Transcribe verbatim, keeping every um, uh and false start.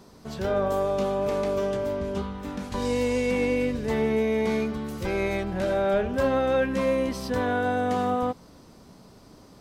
Healing in her lowly self.